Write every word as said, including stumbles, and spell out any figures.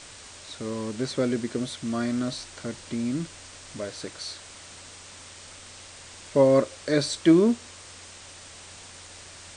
So this value becomes minus thirteen by six. For S two,